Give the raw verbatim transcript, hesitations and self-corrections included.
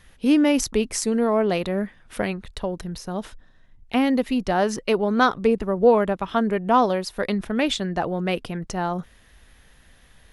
He may speak sooner or later, Frank told himself, and if he does, it will not be the reward of a hundred dollars for information that will make him tell.